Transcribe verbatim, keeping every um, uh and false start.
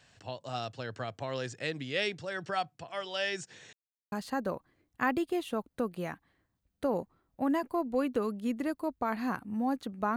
uh, player prop parlays, N B A player prop parlays. भाषा दो आड़ी के शक्तो गया तो ओना को बोई दो गिद्रे को पढ़ा मौज बांग